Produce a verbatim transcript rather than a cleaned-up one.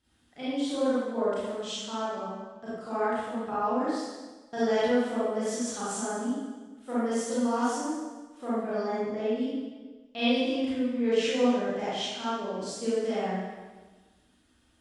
Any sort of word from Chicago, a card from Bowers, a letter from Missus Hassani, from Mister Lawson, from her landlady, anything to reassure her that Chicago was still there.